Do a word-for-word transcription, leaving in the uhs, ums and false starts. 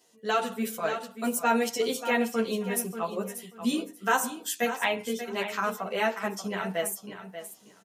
lautet wie folgt. Und zwar möchte ich gerne von Ihnen wissen, Frau Rutz, wie, was schmeckt eigentlich in der K V R-Kantine am besten?